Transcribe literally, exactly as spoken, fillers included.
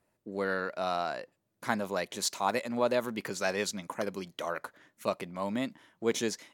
were uh, kind of like just taught it and whatever, because that is an incredibly dark fucking moment, which is